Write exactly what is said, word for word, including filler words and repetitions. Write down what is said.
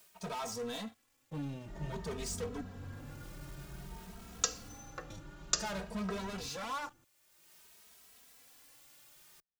atraso, né? Com, com o motorista do... Cara, quando ela já...